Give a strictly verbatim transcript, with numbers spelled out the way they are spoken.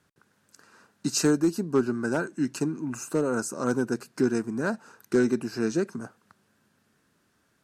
İçerideki bölünmeler ülkenin uluslararası arenadaki görevine gölge düşürecek mi?